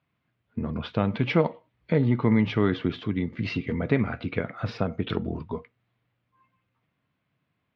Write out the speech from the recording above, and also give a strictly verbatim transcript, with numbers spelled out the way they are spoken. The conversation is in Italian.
Nonostante ciò, egli cominciò i suoi studi in fisica e matematica a San Pietroburgo.